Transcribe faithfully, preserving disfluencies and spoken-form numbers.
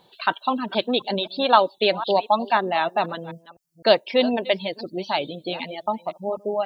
ขัดข้องทางเทคนิคอันนี้ที่เราเตรียมตัวป้องกันแล้วแต่มันเกิดขึ้นมันเป็นเหตุสุดวิสัยจริงๆอันนี้ต้องขอโทษด้วย